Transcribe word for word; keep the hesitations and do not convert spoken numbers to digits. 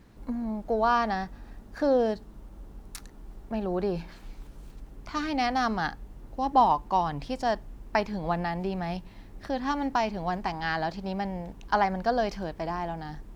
อืมกูว่านะ คือ ไม่รู้ดิ ถ้าให้แนะนำอ่ะว่าบอกก่อนที่จะไปถึงวันนั้นดีไหม คือถ้ามันไปถึงวันแต่งงานแล้วทีนี้มันอะไรมันก็เลยเถิดไปได้แล้วนะ